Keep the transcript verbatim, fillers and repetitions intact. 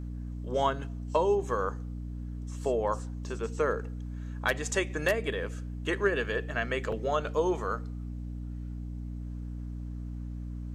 one over four to the third. I just take the negative, get rid of it, and I make a one over